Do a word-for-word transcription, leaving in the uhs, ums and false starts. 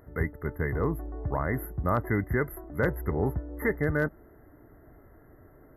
baked potatoes, rice, nacho chips, vegetables, chicken, and